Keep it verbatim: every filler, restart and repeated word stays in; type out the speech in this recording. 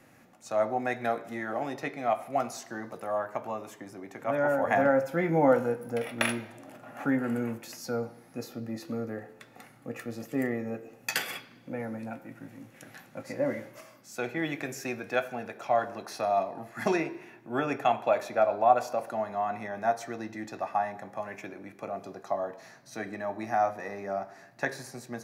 So I will make note, you're only taking off one screw, but there are a couple other screws that we took off there beforehand. Are, there are three more that, that we pre-removed, so this would be smoother, which was a theory that may or may not be proving true. Okay, there we go. So here you can see that definitely the card looks uh, really, really complex. You got a lot of stuff going on here, and that's really due to the high-end componentry that we've put onto the card. So, you know, we have a uh, Texas Instruments